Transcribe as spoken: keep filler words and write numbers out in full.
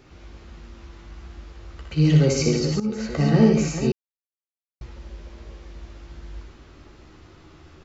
Первый сезон, вторая серия.